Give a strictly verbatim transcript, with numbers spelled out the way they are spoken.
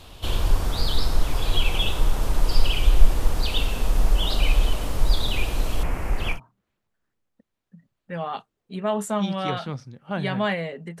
では、岩尾さんいい気がしはますね。はいはい。山へ出た